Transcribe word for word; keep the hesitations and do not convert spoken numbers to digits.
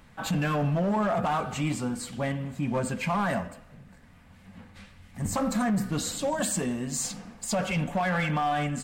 to know more about Jesus when he was a child. And sometimes the sources such inquiring minds